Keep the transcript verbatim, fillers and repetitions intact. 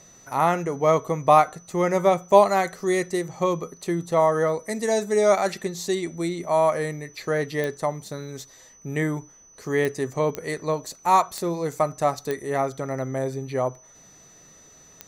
And welcome back to another Fortnite Creative Hub tutorial. In today's video, as you can see, we are in Trey J Thompson's new Creative Hub. It looks absolutely fantastic. He has done an amazing job.